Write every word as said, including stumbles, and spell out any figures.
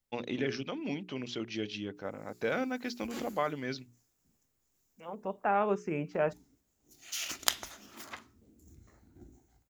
Ele ajuda muito no seu dia a dia, cara. Até na questão do trabalho mesmo. Não, total, assim, a gente acha